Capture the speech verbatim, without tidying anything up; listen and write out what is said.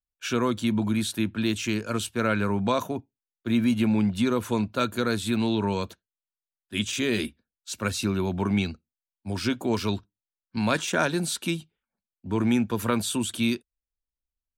Широкие бугристые плечи распирали рубаху. При виде мундиров он так и разинул рот. «Ты чей?» — спросил его Бурмин. Мужик ожил. «Мочалинский». Бурмин по-французски